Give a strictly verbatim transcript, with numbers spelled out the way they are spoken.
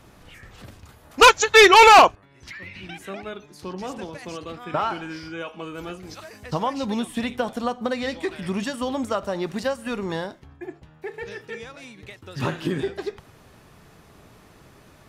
Nasıl değil oğlum? İnsanlar sormaz mı ama sonradan Ferit daha... böyle dedi de yapmadı demez mi? Tamam da bunu sürekli hatırlatmana gerek yok ki. Duracağız oğlum zaten. Yapacağız diyorum ya. Bak yine.